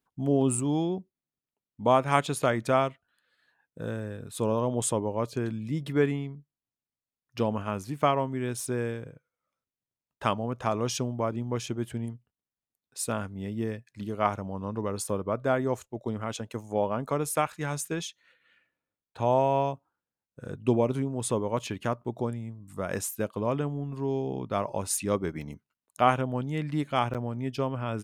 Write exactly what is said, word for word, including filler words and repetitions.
موضوع باید هرچه سریعتر سراغ مسابقات لیگ بریم. جام حذفی فرا میرسه، تمام تلاشمون باید این باشه بتونیم سهمیه لیگ قهرمانان رو برای سال بعد دریافت بکنیم، هرچند که واقعا کار سختی هستش، تا دوباره توی این مسابقات شرکت بکنیم و استقلالمون رو در آسیا ببینیم. قهرمانی لیگ، قهرمانی جام حذفی